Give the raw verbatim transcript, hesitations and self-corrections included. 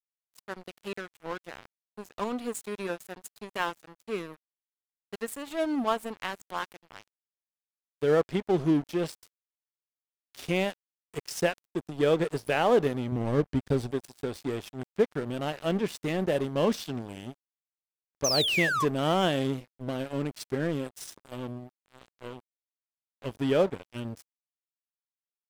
from Decatur, Georgia, who's owned his studio since two thousand two, the decision wasn't as black and white. There are people who just can't accept that the yoga is valid anymore because of its association with Bikram, and I understand that emotionally, but I can't deny my own experience um, of, of the yoga. And